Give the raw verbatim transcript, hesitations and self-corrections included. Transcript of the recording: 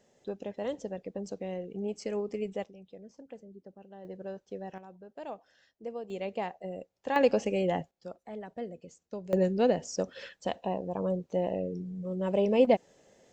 tue preferenze perché penso che inizierò a utilizzarli anch'io. Non ho sempre sentito parlare dei prodotti Veralab, però devo dire che eh, tra le cose che hai detto e la pelle che sto vedendo adesso, cioè eh, veramente eh, non avrei mai detto.